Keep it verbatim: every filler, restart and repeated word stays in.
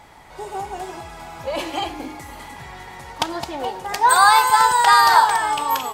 楽しみ。可愛かった。